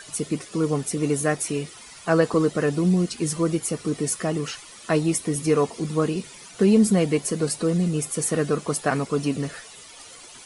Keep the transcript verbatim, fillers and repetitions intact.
під впливом цивілізації, але коли передумують і згодяться пити з калюж, а їсти з дірок у дворі, то їм знайдеться достойне місце серед оркостаноподібних.